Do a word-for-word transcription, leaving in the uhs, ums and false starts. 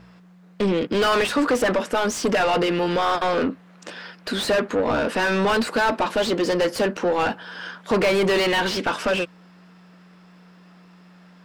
Mmh. Non, mais je trouve que c'est important aussi d'avoir des moments tout seul pour... Enfin, euh, moi en tout cas, parfois j'ai besoin d'être seule pour euh, regagner de l'énergie. Parfois je